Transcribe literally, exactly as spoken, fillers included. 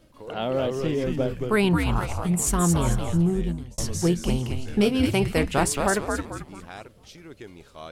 All right, see you, everybody. Brain fog, insomnia, moodiness, weight gain. Maybe you think they're just part of